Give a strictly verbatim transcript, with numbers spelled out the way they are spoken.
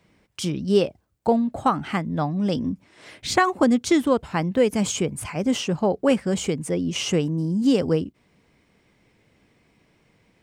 纸业、工矿和农林。商魂的制作团队在选材的时候，为何选择以水泥业为